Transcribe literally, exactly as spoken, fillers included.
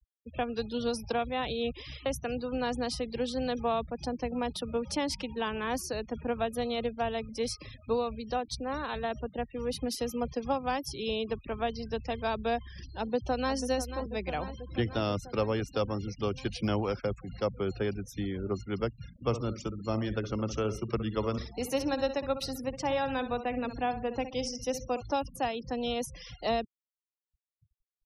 Naprawdę dużo zdrowia i jestem dumna z naszej drużyny, bo początek meczu był ciężki dla nas. To prowadzenie rywalek gdzieś było widoczne, ale potrafiłyśmy się zmotywować i doprowadzić do tego, aby, aby to nasz zespół wygrał. Piękna sprawa jest awans już do ćwierćfinału E F F Cup tej edycji rozgrywek. Ważne przed Wami także mecze superligowe. Jesteśmy do tego przyzwyczajone, bo tak naprawdę takie życie sportowca i to nie jest